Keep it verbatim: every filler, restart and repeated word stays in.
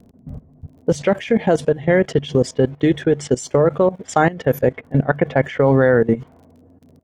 The structure has been heritage listed due to its historical, scientific, and architectural rarity.